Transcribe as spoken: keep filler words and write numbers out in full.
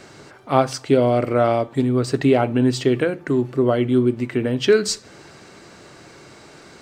Ask your uh, university administrator to provide you with the credentials.